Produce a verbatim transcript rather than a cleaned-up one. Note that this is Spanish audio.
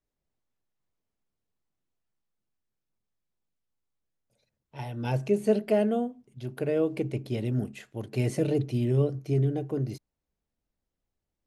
Además que es cercano, yo creo que te quiere mucho, porque ese retiro tiene una condición.